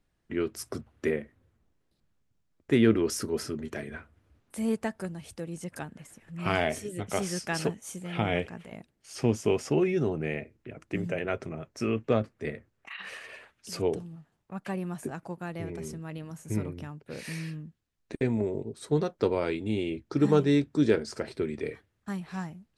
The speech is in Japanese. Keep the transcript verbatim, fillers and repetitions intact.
を作って、で、夜を過ごすみたいな。贅沢な一人時間ですよね。はい。しず、なんか、静かなそ、自然のはい。中で。そうそう、そういうのをね、やってみたうん。いなというのはずーっとあって、いいとそ思う。わかりまう。す。で、憧れ、私うん。もあります。ソロキうん。ャンプ。うん。でも、そうなった場合に、車はい。で行くじゃないですか、一人で。はいはい。